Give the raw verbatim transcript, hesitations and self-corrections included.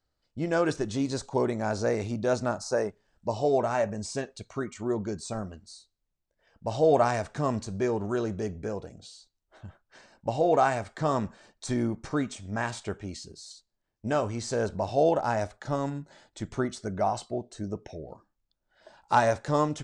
You notice that Jesus, quoting Isaiah, he does not say, behold, I have been sent to preach real good sermons. Behold, I have come to build really big buildings. Behold, I have come to preach masterpieces. No, he says, behold, I have come to preach the gospel to the poor. I have come to